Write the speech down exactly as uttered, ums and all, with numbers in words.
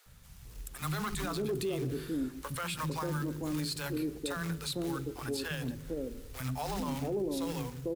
In November two thousand fifteen, professional climber Willie Steck turned the sport on its head when all alone, solo,